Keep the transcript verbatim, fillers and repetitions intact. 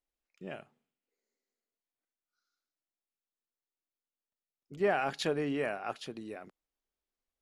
Yeah. Yeah, actually, yeah, actually, yeah.